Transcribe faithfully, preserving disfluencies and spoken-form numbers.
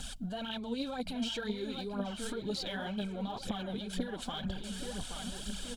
Then I believe I can assure you that you are on a fruitless errand and will not find what you've here to find.